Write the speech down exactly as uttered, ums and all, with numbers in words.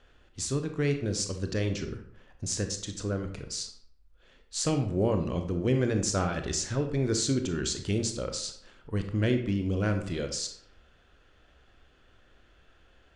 He saw the greatness of the danger and said to Telemachus, "Some one of the women inside is helping the suitors against us, or it may be Melanthius."